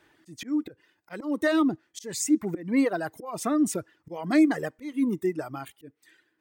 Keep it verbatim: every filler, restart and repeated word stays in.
À long terme, ceci pouvait nuire à la croissance, voire même à la pérennité de la marque.